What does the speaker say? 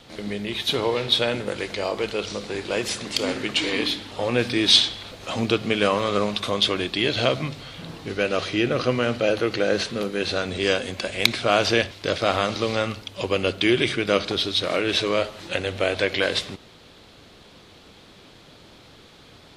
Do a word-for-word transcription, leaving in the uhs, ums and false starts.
Für mich nicht zu holen sein, weil ich glaube, dass wir die letzten zwei Budgets ohne dies hundert Millionen rund konsolidiert haben. Wir werden auch hier noch einmal einen Beitrag leisten, aber wir sind hier in der Endphase der Verhandlungen. Aber natürlich wird auch der Sozialressort einen Beitrag leisten.